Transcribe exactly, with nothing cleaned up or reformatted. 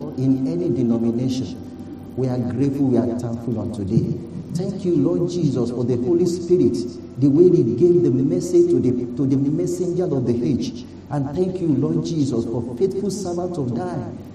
in any denomination, we are grateful, we are thankful on today. Thank you, Lord Jesus, for the Holy Spirit, the way He gave the message to the, to the messenger of the age. And thank you, Lord Jesus, for faithful servants of thine